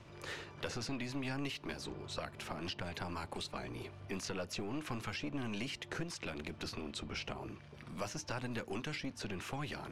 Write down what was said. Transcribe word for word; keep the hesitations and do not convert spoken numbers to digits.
Das ist in diesem Jahr nicht mehr so, sagt Veranstalter Markus Walny. Installationen von verschiedenen Lichtkünstlern gibt es nun zu bestaunen. Was ist da denn der Unterschied zu den Vorjahren?